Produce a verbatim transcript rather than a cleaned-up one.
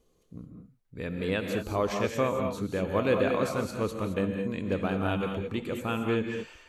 Wer mehr zu Paul Schäffer und zu der Rolle der Auslandskorrespondenten in der Weimarer Republik erfahren will,